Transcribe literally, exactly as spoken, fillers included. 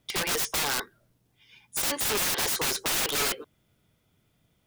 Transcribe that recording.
to his arm. Since Leonis was widely